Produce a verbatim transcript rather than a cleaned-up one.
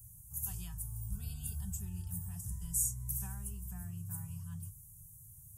But yeah, really and truly impressed with this. Very, very, very handy.